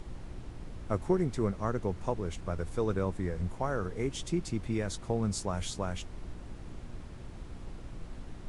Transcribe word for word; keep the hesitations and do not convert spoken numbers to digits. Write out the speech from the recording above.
According to an article published by the Philadelphia Inquirer, H T T P S colon slash slash